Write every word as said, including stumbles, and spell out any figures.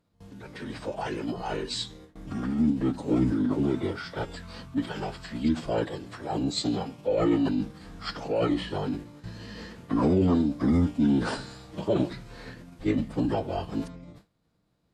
Natürlich vor allem als blühende grüne Lunge der Stadt mit einer Vielfalt an Pflanzen, an Bäumen, Sträuchern, Blumen, Blüten und dem wunderbaren